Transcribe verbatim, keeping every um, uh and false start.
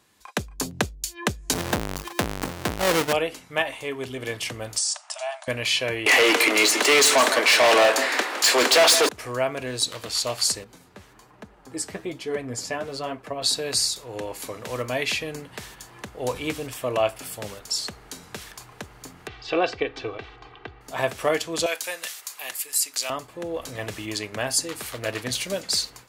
Hi everybody, Matt here with Livid Instruments. Today I'm going to show you how you can use the D S one controller to adjust the parameters of a soft synth. This could be during the sound design process, or for an automation, or even for live performance. So let's get to it. I have Pro Tools open, and for this example I'm going to be using Massive from Native Instruments.